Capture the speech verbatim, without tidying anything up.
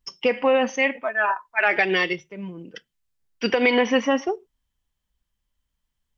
¿Qué puedo hacer para, para ganar este mundo? ¿Tú también haces eso?